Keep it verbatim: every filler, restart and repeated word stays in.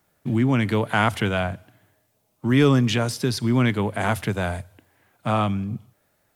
We want to go after that. Real injustice, we want to go after that. Um,